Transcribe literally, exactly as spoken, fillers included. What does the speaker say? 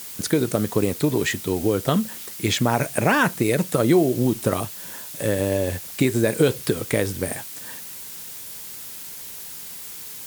között, amikor én tudósító voltam, és már rátért a jó útra kétezer-öttől kezdve